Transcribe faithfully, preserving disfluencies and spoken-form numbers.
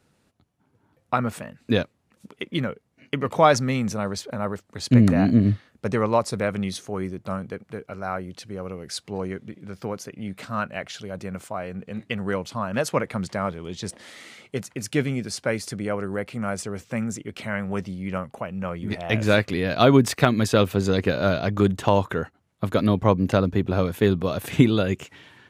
I'm a fan. Yeah. You know, it requires means, and I res and I re respect mm, that. Mm, but there are lots of avenues for you that don't that, that allow you to be able to explore your, the thoughts that you can't actually identify in, in in real time. That's what it comes down to. It's just it's it's giving you the space to be able to recognize there are things that you're carrying with you you don't quite know you have. Exactly. Yeah, I would count myself as like a, a good talker. I've got no problem telling people how I feel, but I feel like